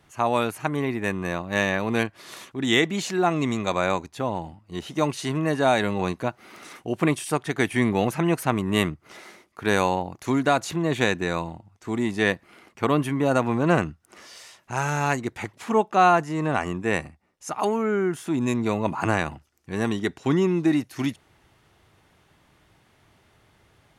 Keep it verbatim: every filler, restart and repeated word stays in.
사월 삼일이 됐네요. 예, 오늘 우리 예비 신랑님인가 봐요. 그쵸? 예, 희경 씨 힘내자 이런 거 보니까 오프닝 출석 체크의 주인공 삼육삼이 님. 그래요. 둘 다 힘내셔야 돼요. 둘이 이제 결혼 준비하다 보면은 아, 이게 백 퍼센트까지는 아닌데 싸울 수 있는 경우가 많아요. 왜냐면 이게 본인들이 둘이